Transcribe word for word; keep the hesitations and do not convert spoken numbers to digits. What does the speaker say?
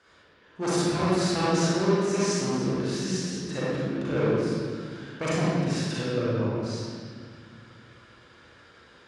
was supposed to have some existence of persistent temporary pearls, but not disturbed by ones.